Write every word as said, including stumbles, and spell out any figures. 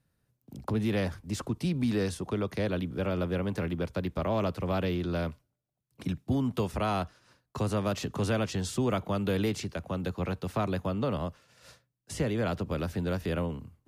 come dire, discutibile su quello che è la, liber- la veramente la libertà di parola, trovare il, il punto fra cosa va, cos'è la censura, quando è lecita, quando è corretto farla e quando no, si è rivelato poi alla fine della fiera un,